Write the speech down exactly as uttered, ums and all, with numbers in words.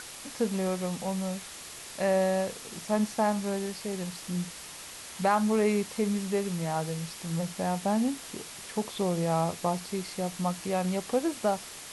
hatırlıyorum onu. Ee, sen sen böyle şey demiştin. Ben burayı temizlerim ya demiştim mesela. Ben dedim ki çok zor ya bahçe işi yapmak. Yani yaparız da